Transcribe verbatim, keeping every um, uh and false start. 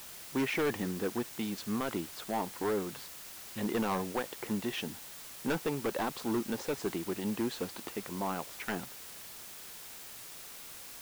We assured him that with these muddy swamp roads, and in our wet condition, nothing but absolute necessity would induce us to take a mile's tramp.